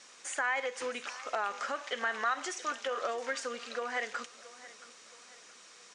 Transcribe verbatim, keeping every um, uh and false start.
side, it's already uh, cooked, and my mom just flipped it over so we can go ahead and cook